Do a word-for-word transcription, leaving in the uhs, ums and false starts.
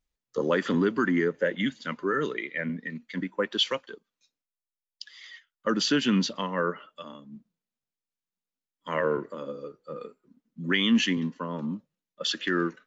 the life and liberty of that youth temporarily, and, and can be quite disruptive. Our decisions are, um, are uh, uh, ranging from a secure